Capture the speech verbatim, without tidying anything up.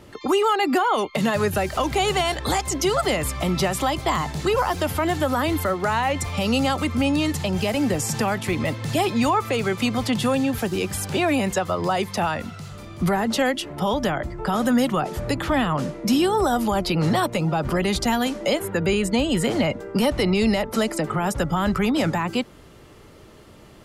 we want to go. And I was like, okay, then let's do this. And just like that, we were at the front of the line for rides, hanging out with Minions, and getting the star treatment. Get your favorite people to join you for the experience of a lifetime. Broadchurch, Poldark, Call the Midwife, The Crown. Do you love watching nothing but British telly? It's the bee's knees, isn't it? Get the new Netflix Across the Pond Premium package